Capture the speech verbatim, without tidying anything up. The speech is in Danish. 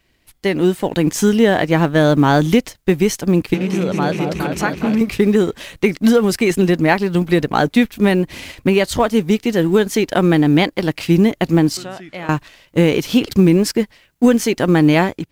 den udfordring tidligere, at jeg har været meget lidt bevidst om min kvindelighed og meget lidt kontakt med min kvindelighed. Det lyder måske sådan lidt mærkeligt, nu bliver det meget dybt, men, men jeg tror, det er vigtigt, at uanset om man er mand eller kvinde, at man så er øh, et helt menneske, uanset om man er i